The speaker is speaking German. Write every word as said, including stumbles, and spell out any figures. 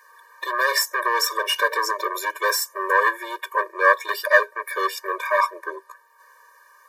Die nächsten größeren Städte sind im Südwesten Neuwied und nördlich Altenkirchen und Hachenburg.